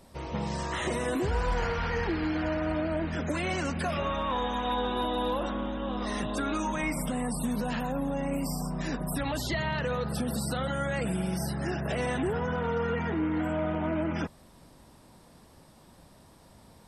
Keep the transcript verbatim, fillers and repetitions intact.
And on we'll go, through the wastelands, through the highways, till my shadow turns to sun rays. And on and on.